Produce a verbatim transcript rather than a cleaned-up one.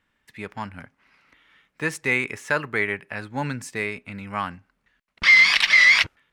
be upon her. This day is celebrated as Women's Day in Iran.